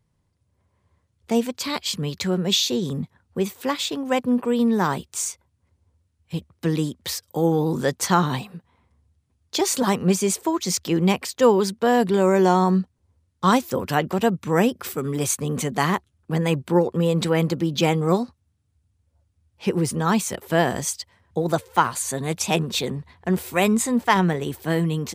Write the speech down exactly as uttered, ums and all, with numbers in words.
They've attached me to a machine with flashing red and green lights. It bleeps all the time, just like Missus Fortescue next door's burglar alarm. I thought I'd got a break from listening to that when they brought me into Enderby General. It was nice at first, all the fuss and attention and friends and family phoning to